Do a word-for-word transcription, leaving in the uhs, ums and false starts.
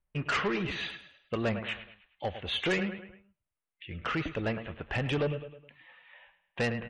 increase the length of the string, if you increase the length of the pendulum, then